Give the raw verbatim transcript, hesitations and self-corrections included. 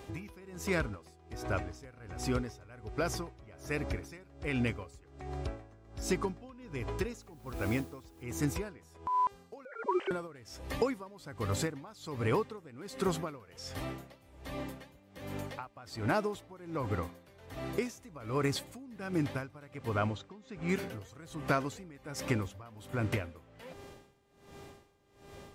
diferenciarnos, establecer relaciones a largo plazo y hacer crecer el negocio. Se compone de tres comportamientos esenciales. Hola, entrenadores. Hoy vamos a conocer más sobre otro de nuestros valores. Apasionados por el logro. Este valor es fundamental para que podamos conseguir los resultados y metas que nos vamos planteando.